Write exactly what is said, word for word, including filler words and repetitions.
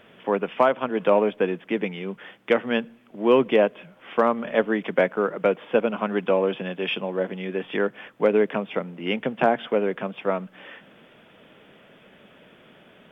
for the five hundred dollars that it's giving you, government will get from every Quebecer about seven hundred dollars in additional revenue this year, whether it comes from the income tax, whether it comes from